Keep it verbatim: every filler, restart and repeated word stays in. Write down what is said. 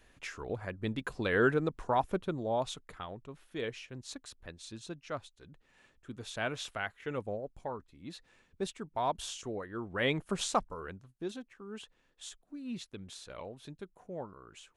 Neutral had been declared and the profit and loss account of fish and sixpences adjusted. To the satisfaction of all parties, Mister Bob Sawyer rang for supper, and the visitors squeezed themselves into corners,